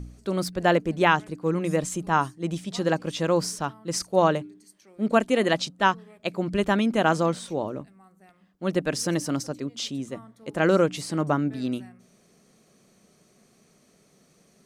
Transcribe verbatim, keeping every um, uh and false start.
Un ospedale pediatrico, l'università, l'edificio della Croce Rossa, le scuole. Un quartiere della città è completamente raso al suolo. Molte persone sono state uccise e tra loro ci sono bambini.